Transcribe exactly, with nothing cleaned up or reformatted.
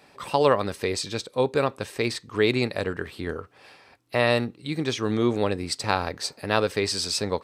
color on the face is just open up the face gradient editor here. And you can just remove one of these tags. And now the face is a single